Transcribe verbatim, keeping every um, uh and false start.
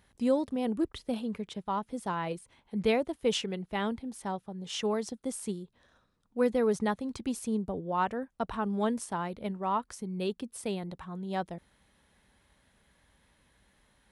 The old man whipped the handkerchief off his eyes, and there the fisherman found himself on the shores of the sea, where there was nothing to be seen but water upon one side and rocks and naked sand upon the other.